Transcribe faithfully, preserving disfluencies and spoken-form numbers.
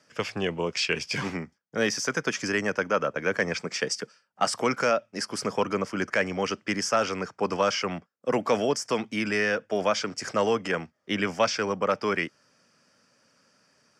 не было, к счастью. Если с этой точки зрения, тогда да, тогда, конечно, к счастью. А сколько искусственных органов или тканей, может, пересаженных под вашим руководством или по вашим технологиям, или в вашей лаборатории?